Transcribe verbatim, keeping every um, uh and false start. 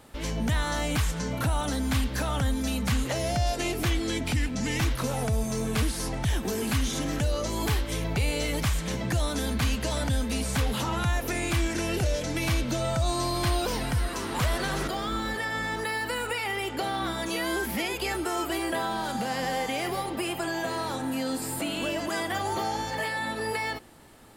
Nights calling me, calling me, do anything to keep me close. Well, you should know it's gonna be, gonna be so hard for you to let me go. When I'm gone, I'm never really gone. You think you're moving on, but it won't be for long. You'll see when I'm gone, I'm never